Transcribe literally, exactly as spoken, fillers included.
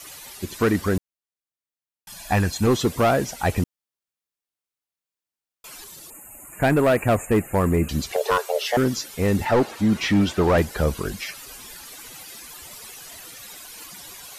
It's Freddie Prinze. And it's no surprise, I can... Kind of like how State Farm agents offer insurance and help you choose the right coverage.